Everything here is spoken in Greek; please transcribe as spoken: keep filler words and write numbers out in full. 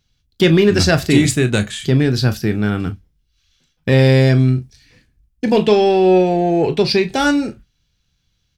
Και μείνετε ναι, σε αυτή. Και είστε εντάξει. Και μείνετε σε αυτή, ναι, ναι. Ε, λοιπόν, το, το Σεϊτάν